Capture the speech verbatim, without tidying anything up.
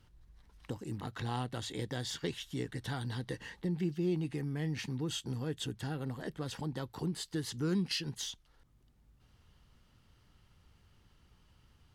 Doch ihm war klar, dass er das Richtige getan hatte, denn wie wenige Menschen wussten heutzutage noch etwas von der Kunst des Wünschens.